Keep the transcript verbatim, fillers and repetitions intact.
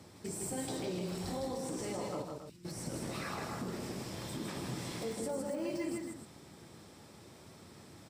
is such a wholesale abuse of power. And so they just